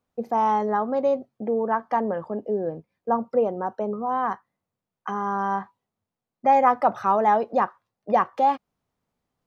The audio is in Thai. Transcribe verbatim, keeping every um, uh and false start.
มีแฟนแล้วไม่ได้ดูรักกันเหมือนคนอื่น ลองเปลี่ยนมาเป็นว่า อ่า ได้รักกับเขาแล้วอยาก อยากแก้